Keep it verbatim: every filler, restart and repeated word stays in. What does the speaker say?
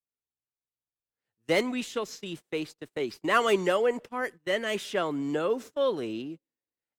Then we shall see face to face. Now I know in part, then I shall know fully,